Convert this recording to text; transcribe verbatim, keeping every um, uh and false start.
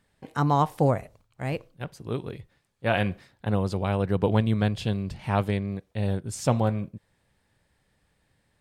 I'm all for it, right? Absolutely. Yeah, and I know it was a while ago, but when you mentioned having uh, someone